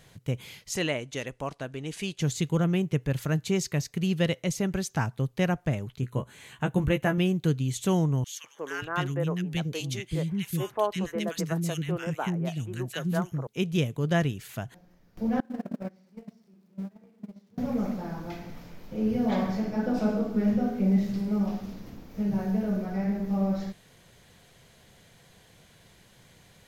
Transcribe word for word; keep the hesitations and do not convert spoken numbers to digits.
Se leggere porta beneficio, sicuramente per Francesca scrivere è sempre stato terapeutico. A completamento di Sono solo un albero in appendice, le foto della devastazione vaia di Luca Zanfroni e Diego D'Arif. Un albero qualsiasi, nessuno notava, e io ho cercato proprio quello che nessuno, quell'albero magari un po'